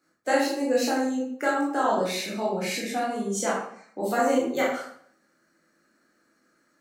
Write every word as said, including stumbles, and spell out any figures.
但是那个上衣刚到的时候，我试穿了一下，我发现呀，